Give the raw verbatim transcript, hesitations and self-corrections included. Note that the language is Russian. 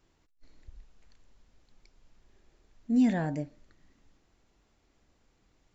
не рады